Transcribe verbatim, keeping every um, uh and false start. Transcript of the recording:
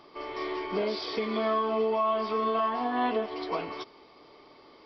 The singer was a lad of twenty.